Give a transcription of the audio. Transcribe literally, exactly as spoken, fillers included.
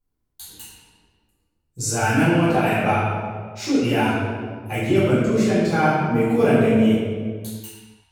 Zanen wata ayaba shuɗiya a gefen tushenta mai koren ganye.